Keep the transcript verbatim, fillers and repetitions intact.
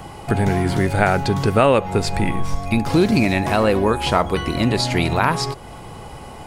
opportunities we've had to develop this piece. Including in an L A workshop with the industry last